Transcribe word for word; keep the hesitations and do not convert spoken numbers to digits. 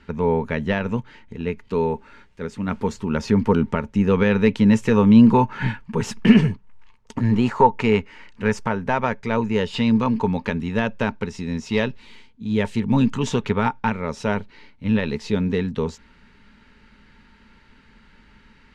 Gallardo, electo tras una postulación por el Partido Verde, quien este domingo pues dijo que respaldaba a Claudia Sheinbaum como candidata presidencial y afirmó incluso que va a arrasar en la elección del dos.